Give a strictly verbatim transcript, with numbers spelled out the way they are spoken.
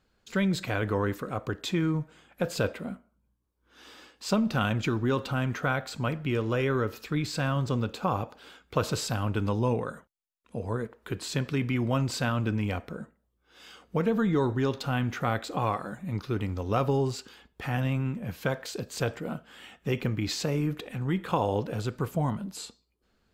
strings category for upper two, et cetera. Sometimes your real-time tracks might be a layer of three sounds on the top plus a sound in the lower, or it could simply be one sound in the upper. Whatever your real-time tracks are, including the levels, panning, effects, et cetera, they can be saved and recalled as a performance.